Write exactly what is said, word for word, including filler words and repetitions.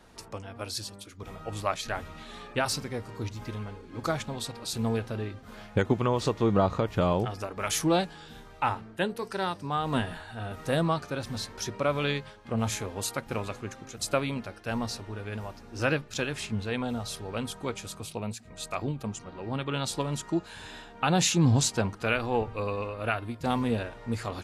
v plné verzi, za což budeme obzvlášť rádi. Já se tak jako každý týden jmenuji Lukáš Novosad a se mnou je tady Jakub Novosad, tvůj brácha, čau. A zdar brašule. A tentokrát máme téma, které jsme si připravili pro našeho hosta, kterého za chvíličku představím, tak téma se bude věnovat především zejména Slovensku a československým vztahům, tam jsme dlouho nebyli na Slovensku. A naším hostem, kterého uh, rád vítám, je Michal